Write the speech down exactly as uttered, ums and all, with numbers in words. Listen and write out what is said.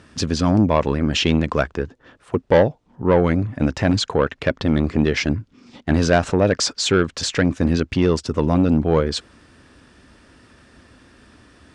Of his own bodily machine neglected, football, rowing, and the tennis court kept him in condition, and his athletics served to strengthen his appeals to the London boys